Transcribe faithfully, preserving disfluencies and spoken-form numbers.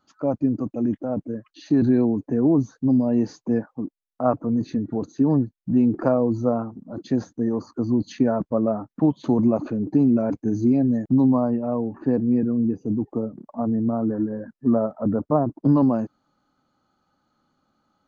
scate în totalitate și râul Teuz, nu mai este apă nici în porțiuni. Din cauza acestei au scăzut și apa la puțuri, la fântâni, la arteziene. Nu mai au fermieri unde să ducă animalele la adăpat. Nu mai